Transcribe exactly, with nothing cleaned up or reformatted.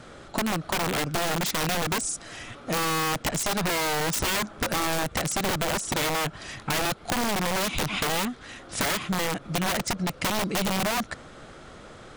كل الكرة الأرضية مش علينا بس. آه تأثيرها صعب، آه تأثيرها بيأثر على على كل نواحي الحياة. فاحنا دلوقتي بنتكلم ايه اللي ممكن